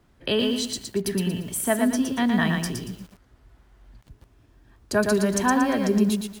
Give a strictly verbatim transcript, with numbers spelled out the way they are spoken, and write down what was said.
aged between seventy and ninety. Doctor Natalia Dimitrieva